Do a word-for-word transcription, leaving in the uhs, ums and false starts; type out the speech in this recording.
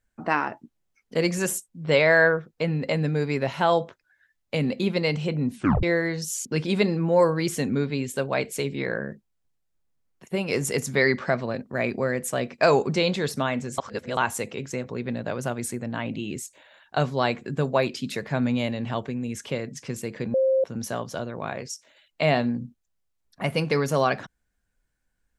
that. It exists there in, in the movie The Help, and even in Hidden Figures, like even more recent movies, the white savior thing is, it's very prevalent, right? Where it's like, oh, Dangerous Minds is a classic example, even though that was obviously the nineties, of like the white teacher coming in and helping these kids because they couldn't themselves otherwise. And I think there was a lot of